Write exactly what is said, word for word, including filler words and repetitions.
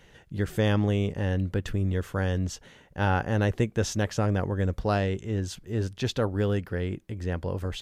your family and between your friends. Uh, and I think this next song that we're going to play is is just a really great example of her